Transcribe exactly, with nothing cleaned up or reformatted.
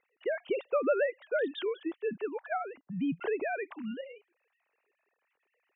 che ha chiesto ad Alexa, il suo assistente vocale, di pregare con lei.